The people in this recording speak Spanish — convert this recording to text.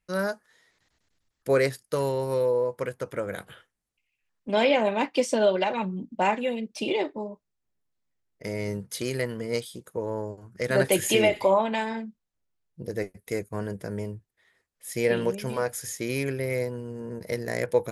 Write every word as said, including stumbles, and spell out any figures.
por estos, por estos programas. No, y además que se doblaban varios en Chile, pues. En Chile, en México, eran Detective accesibles. Conan, Detective Conan también. Sí, eran mucho más sí. accesibles en, en la época.